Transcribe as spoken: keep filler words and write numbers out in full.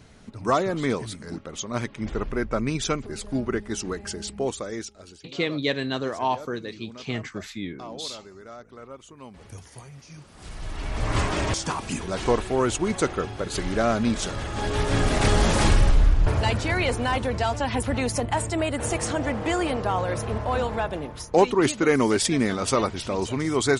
Brian Mills, el personaje que interpreta Neeson, descubre que su ex esposa es asesinada. Him yet another offer that he can't refuse. Ahora deberá aclarar su nombre. They'll find you. Stop you. El actor Forrest Whitaker perseguirá a Neeson. Nigeria's Niger Delta has produced an estimated six hundred billion dollars in oil revenues. Otro estreno de cine en las salas de Estados Unidos es